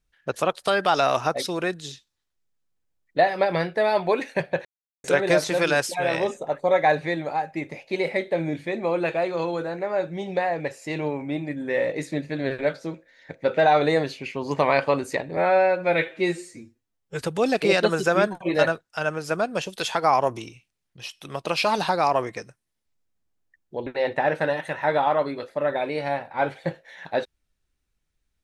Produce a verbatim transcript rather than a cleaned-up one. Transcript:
اتفرجت طيب على هاكسو ريدج؟ لا، ما, ما انت بقى بقول اسامي تركزش في الافلام نفسها. انا الاسماء. بص اتفرج على الفيلم، أ- تحكي لي حته من الفيلم اقول لك ايوه هو ده، انما مين بقى مثله، مين ال- اسم الفيلم نفسه. فطلع عمليه مش مش مظبوطه معايا خالص يعني، ما بركزش. طب بقول لك هي ايه، انا من قصه زمان يوري انا ده. انا من زمان ما شفتش حاجه عربي. مش ما ترشح لي حاجه عربي كده؟ والله انت عارف انا اخر حاجه عربي بتفرج عليها، عارف؟